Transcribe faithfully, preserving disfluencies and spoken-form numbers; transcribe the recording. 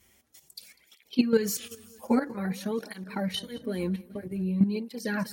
He was court-martialed and partially blamed for the Union disaster.